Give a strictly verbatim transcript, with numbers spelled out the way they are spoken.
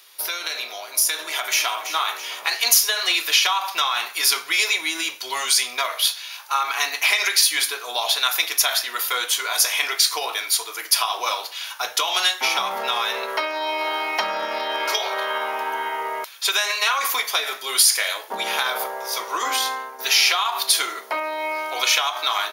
third anymore. Instead we have a sharp nine. And incidentally, the sharp nine is a really, really bluesy note. Um, and Hendrix used it a lot, and I think it's actually referred to as a Hendrix chord in sort of the guitar world. A dominant sharp nine chord. So then now if we play the blues scale, we have the root, the sharp two, or the sharp nine,